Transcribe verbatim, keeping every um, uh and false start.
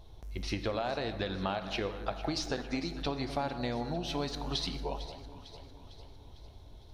Il titolare del marchio acquista il diritto di farne un uso esclusivo.